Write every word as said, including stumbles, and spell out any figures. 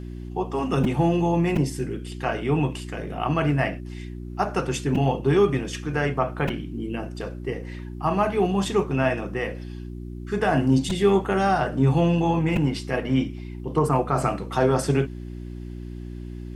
ほとんど日本語を目にする機会、読む機会があんまりない。あったとしても土曜日の宿題ばっかりになっちゃってあまり面白くないので、普段日常から日本語を目にしたりお父さんお母さんと会話する